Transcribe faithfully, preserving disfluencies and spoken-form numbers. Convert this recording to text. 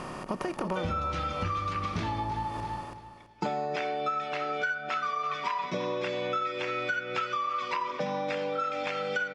I'll take the bug.